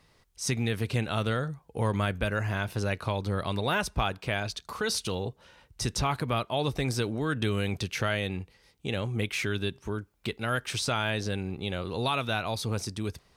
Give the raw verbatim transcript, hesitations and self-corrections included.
significant other, or my better half, as I called her on the last podcast, Crystal, to talk about all the things that we're doing to try and, you know, make sure that we're getting our exercise. And, you know, a lot of that also has to do with